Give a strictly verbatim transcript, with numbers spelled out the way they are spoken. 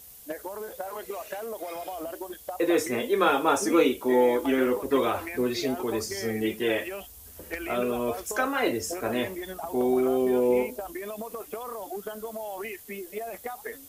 えっとですね、今、まあ、すごい、こう、いろいろことが同時進行で進んでいて、あの、ふつかまえですかね、こう、